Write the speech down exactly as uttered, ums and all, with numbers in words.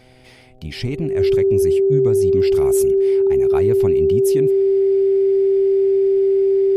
Die Schäden erstrecken sich über sieben Straßen. Eine Reihe von Indizien